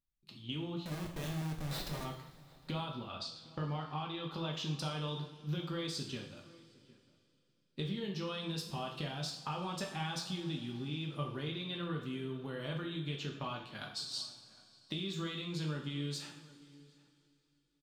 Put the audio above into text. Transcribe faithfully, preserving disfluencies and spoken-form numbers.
You will hear a band members talk Godlust from our audio collection titled The Grace Agenda. If you're enjoying this podcast, I want to ask you that you leave a rating and a review wherever you get your podcasts. These ratings and reviews